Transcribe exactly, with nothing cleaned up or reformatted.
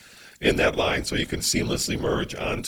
in that line so you can seamlessly merge onto